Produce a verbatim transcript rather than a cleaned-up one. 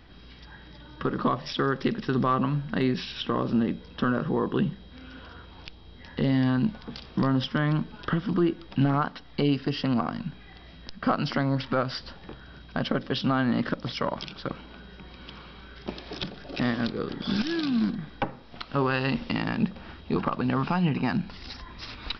put a coffee stirrer, tape it to the bottom. I used straws and they turned out horribly. And run a string, preferably not a fishing line. Cotton string works best. I tried fishing line and it cut the straw, so. And it goes zoom away, and you'll probably never find it again.